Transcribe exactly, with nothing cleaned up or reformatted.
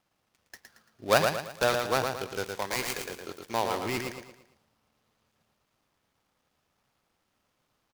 West-southwest of this formation is the smaller Weevil.